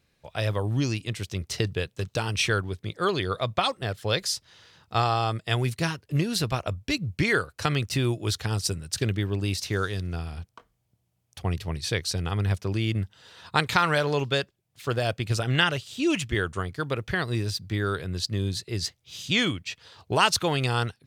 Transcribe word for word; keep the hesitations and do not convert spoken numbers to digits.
I have a really interesting tidbit that Don shared with me earlier about Netflix. Um, and we've got news about a big beer coming to Wisconsin that's going to be released here in uh, twenty twenty-six. And I'm going to have to lean on Conrad a little bit for that because I'm not a huge beer drinker, but apparently this beer and this news is huge. Lots going on.